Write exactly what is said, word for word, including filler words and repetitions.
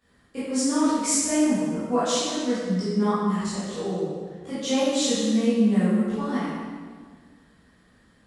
It was not explainable that what she had written did not matter at all, that James should have made no reply.